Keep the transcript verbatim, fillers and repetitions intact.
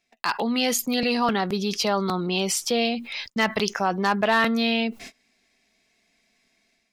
a umiestnili ho na viditeľnom mieste, napríklad na bráne